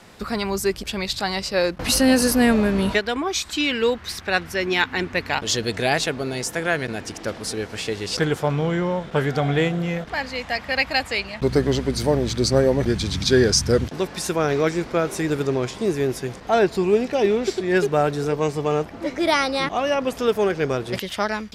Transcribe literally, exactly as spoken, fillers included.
Słuchania muzyki, przemieszczania się. Pisania ze znajomymi. Wiadomości lub sprawdzenia M P K. Żeby grać albo na Instagramie, na TikToku sobie posiedzieć. Telefonuję, powiadomienie. Bardziej tak rekreacyjnie. Do tego, żeby dzwonić do znajomych, wiedzieć gdzie jestem. Do wpisywania godzin w pracy i do wiadomości, nic więcej. Ale córka już jest bardziej zaawansowana. Do grania. Ale ja bez telefonu jak najbardziej. Wieczorem.